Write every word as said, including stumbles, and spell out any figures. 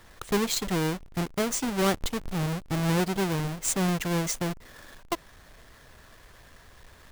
finished it all, and Elsie wiped her pen and laid it away, saying joyously,